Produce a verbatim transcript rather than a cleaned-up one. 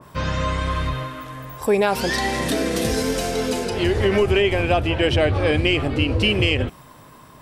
Goedenavond. U, u moet rekenen dat hij dus uit uh, negentien tien...